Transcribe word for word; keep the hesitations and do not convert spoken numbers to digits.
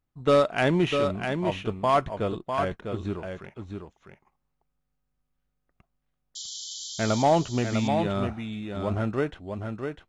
the emission, the emission of the particle, of the particle at, zero, at frame. zero frame. And amount may, and be, amount uh, may be uh, one hundred, one hundred